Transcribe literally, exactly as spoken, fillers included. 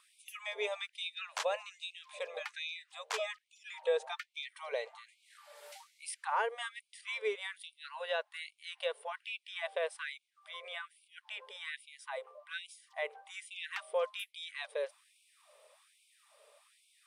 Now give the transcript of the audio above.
में भी हमें केवल वन इंजन ऑप्शन मिल रही है जो कि है टू लीटर्स का पेट्रोल इंजन। इस कार में हमें थ्री वेरिएंट्स ऑफर हो जाते हैं, एक है forty T F S I premium, forty T F S I plus and तीसरा है फोर्टी टी एफ एस